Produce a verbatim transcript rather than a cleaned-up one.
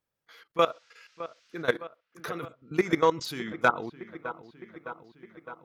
But but you know, kind of leading on to that.